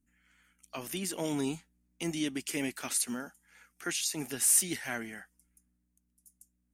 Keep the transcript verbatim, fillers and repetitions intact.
Of these only, India became a customer, purchasing the Sea Harrier.